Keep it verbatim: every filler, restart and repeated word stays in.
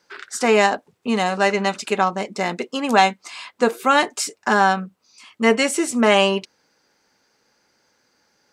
stay up, you know, late enough to get all that done. But anyway, the front, um, now this is made